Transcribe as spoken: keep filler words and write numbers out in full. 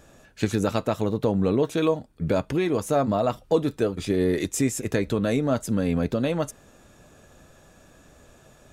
אני חושב שזה אחת ההחלטות האומללות שלו. באפריל הוא עשה מהלך עוד יותר שהציס את העיתונאים העצמאיים. העיתונאים העצמאיים